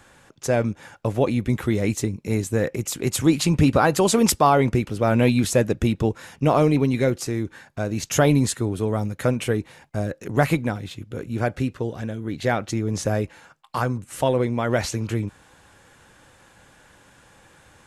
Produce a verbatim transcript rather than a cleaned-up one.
Um, of what you've been creating is that it's it's reaching people, and it's also inspiring people as well. I know you've said that people, not only when you go to uh, these training schools all around the country, uh, recognize you, but you've had people I know reach out to you and say, I'm following my wrestling dream.